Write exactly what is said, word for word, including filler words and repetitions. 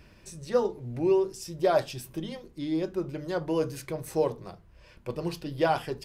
Сидел, был сидячий стрим, и это для меня было дискомфортно, потому что я хотел